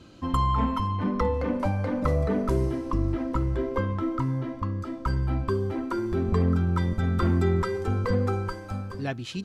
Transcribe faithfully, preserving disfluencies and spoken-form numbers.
La visita